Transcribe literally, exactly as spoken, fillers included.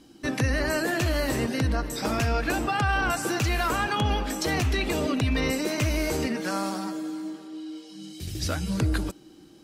सानू एक